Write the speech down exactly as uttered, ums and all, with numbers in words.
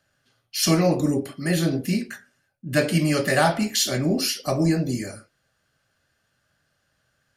Són el grup més antic de quimioteràpics en ús avui en dia.